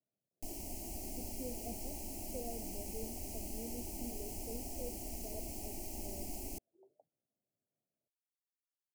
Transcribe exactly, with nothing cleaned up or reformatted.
It is a hospital, boarding, community located south of town.